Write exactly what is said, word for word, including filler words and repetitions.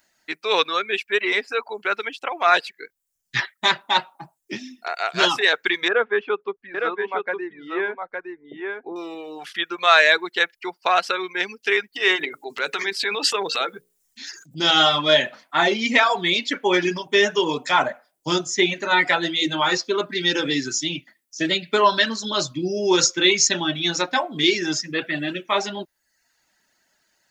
e tornou a minha experiência completamente traumática. a, assim, a primeira vez que eu tô pisando numa academia, uma academia, o filho do Maego quer que eu faça o mesmo treino que ele, completamente sem noção, sabe? Não, é. Aí realmente, pô, ele não perdoa. Cara, quando você entra na academia, ainda mais pela primeira vez assim, você tem que pelo menos umas duas, três semaninhas, até um mês, assim, dependendo, e fazendo um